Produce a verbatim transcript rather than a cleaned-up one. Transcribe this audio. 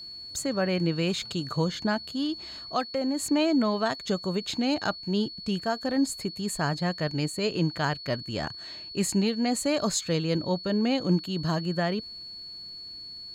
सबसे बड़े निवेश की घोषणा की और टेनिस में नोवाक जोकोविच ने अपनी टीकाकरण स्थिति साझा करने से इनकार कर दिया। इस निर्णय से ऑस्ट्रेलियन ओपन में उनकी भागीदारी